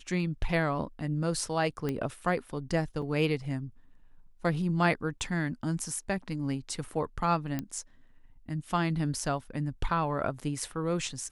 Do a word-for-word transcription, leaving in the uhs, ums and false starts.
extreme peril, and most likely a frightful death awaited him, for he might return unsuspectingly to Fort Providence and find himself in the power of these ferocious